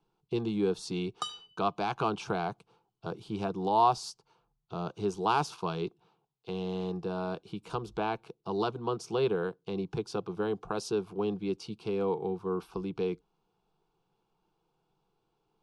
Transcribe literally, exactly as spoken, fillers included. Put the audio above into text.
in the U F C, got back on track. Uh, he had lost uh, his last fight, and uh, he comes back eleven months later, and he picks up a very impressive win via T K O over Felipe